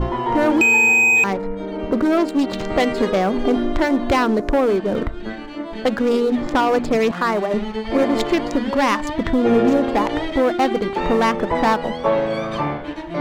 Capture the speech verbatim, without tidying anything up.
For a week drive, the girls reached Spencervale and turned down the Torrey Road, a green, solitary highway where the strips of grass between the wheel tracks bore evidence to lack of travel.